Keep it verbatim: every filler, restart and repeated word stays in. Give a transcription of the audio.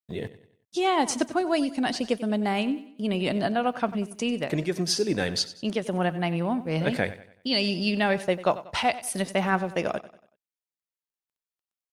Yeah. Yeah, to the point where you can actually give them a name. You know, and a lot of companies do that. Can you give them silly names? You can give them whatever name you want, really. Okay. You know, you, you know if they've got pets and if they have, have they got